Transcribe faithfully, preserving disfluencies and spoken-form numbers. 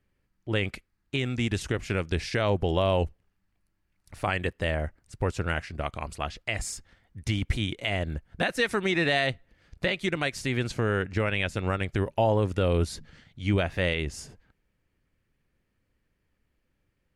link in the description of the show below. Find it there, sportsinteraction.com slash SDPN. That's it for me today. Thank you to Mike Stevens for joining us and running through all of those U F As.